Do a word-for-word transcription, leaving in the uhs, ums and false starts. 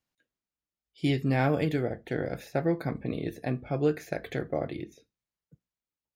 He is now a director of several companies and public sector bodies.